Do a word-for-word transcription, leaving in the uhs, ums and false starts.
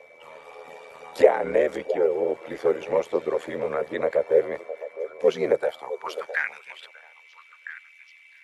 Και ανέβηκε ο πληθωρισμός των τροφίμων αντί να κατέβει. Πώς γίνεται αυτό, πώς το κάνετε αυτό?